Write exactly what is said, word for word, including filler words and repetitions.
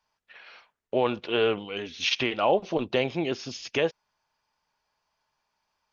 Und ähm, sie stehen auf und denken, es ist gegessen.